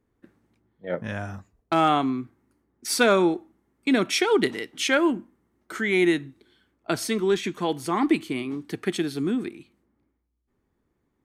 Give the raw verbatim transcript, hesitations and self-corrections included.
Yeah. Yeah. Um. So you know, Cho did it. Cho created a single issue called Zombie King to pitch it as a movie.